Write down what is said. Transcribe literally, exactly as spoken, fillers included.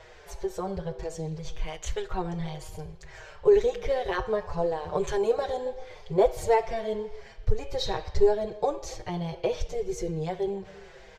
besondere Persönlichkeit willkommen heißen. Ulrike Rabmer-Koller, Unternehmerin, Netzwerkerin, politische Akteurin und eine echte Visionärin